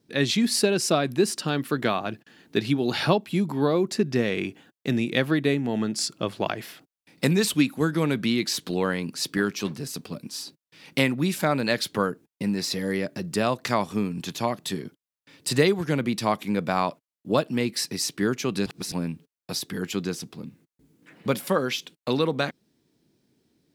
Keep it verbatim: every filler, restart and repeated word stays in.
as you set aside this time for God, that He will help you grow today in the everyday moments of life. And this week, we're going to be exploring spiritual disciplines. And we found an expert in this area, Adele Calhoun, to talk to. Today, we're going to be talking about what makes a spiritual discipline a spiritual discipline. But first, a little back.